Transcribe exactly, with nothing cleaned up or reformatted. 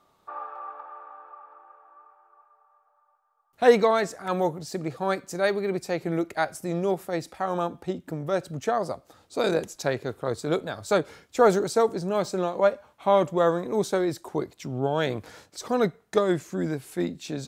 Hey guys, and welcome to Simply Hike. Today we're going to be taking a look at the North Face Paramount Peak convertible trouser. So let's take a closer look now. So trouser itself is nice and lightweight, hard wearing, and also is quick drying. Let's kind of go through the features